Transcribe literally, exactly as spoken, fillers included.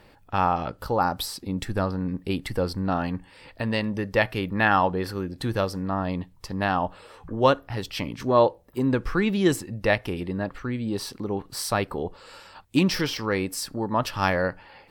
uh, collapse in two thousand eight, two thousand nine, and then the decade now, basically the two thousand nine to now, what has changed? Well, in the previous decade, in that previous little cycle, interest rates were much higher.